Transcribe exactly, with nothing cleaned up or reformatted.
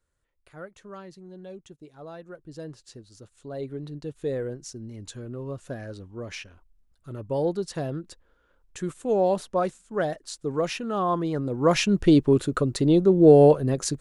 characterising the note of the Allied representatives as a flagrant interference in the internal affairs of Russia, and a bold attempt to force by threats the Russian army and the Russian people to continue the war and execute